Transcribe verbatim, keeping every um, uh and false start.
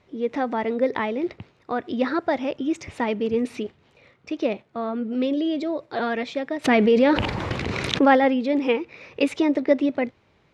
ये था वारंगल आइलैंड और यहाँ पर है ईस्ट साइबेरियन सी, ठीक है। मेनली ये जो रशिया का साइबेरिया वाला रीजन है इसके अंतर्गत ये पड़